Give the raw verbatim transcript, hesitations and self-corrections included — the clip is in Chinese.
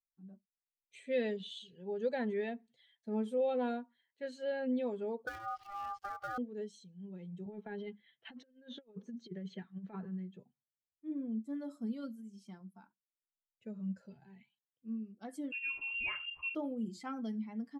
确实，我就感觉怎么说呢，就是你有时候动物的行为，你就会发现它真的是有自己的想法的那种，嗯，真的很有自己想法。就很可爱。嗯，而且动物以上的，你还能看